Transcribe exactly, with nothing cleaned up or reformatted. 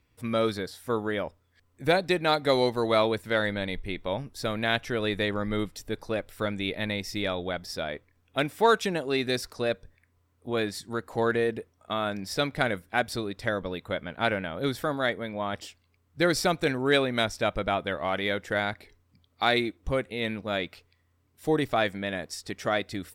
Moses, for real. That did not go over well with very many people, so naturally they removed the clip from the N A C L website. Unfortunately, this clip was recorded on some kind of absolutely terrible equipment. I don't know. It was from Right Wing Watch. There was something really messed up about their audio track. I put in like forty-five minutes to try to